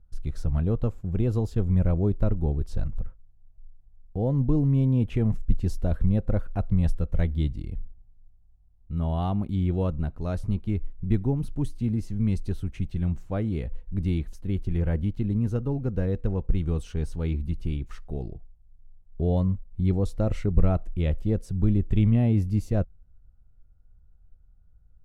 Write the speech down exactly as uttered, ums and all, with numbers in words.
самолетов врезался в мировой торговый центр. Он был менее чем в пятистах метрах от места трагедии. Ноам и его одноклассники бегом спустились вместе с учителем в фойе, где их встретили родители, незадолго до этого привезшие своих детей в школу. Он, его старший брат и отец были тремя из десятка